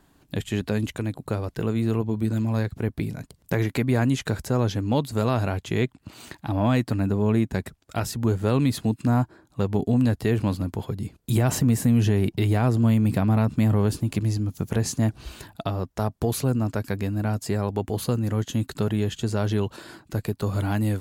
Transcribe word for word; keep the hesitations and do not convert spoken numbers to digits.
Ešte, že tá Anička nekúkáva televízor, lebo by nemala jak prepínať. Takže keby Anička chcela, že moc veľa hračiek a mama jej to nedovolí, tak asi bude veľmi smutná, lebo u mňa tiež moc nepochodí. Ja si myslím, že ja s mojimi kamarátmi a rovesníkmi sme presne tá posledná taká generácia alebo posledný ročník, ktorý ešte zažil takéto hranie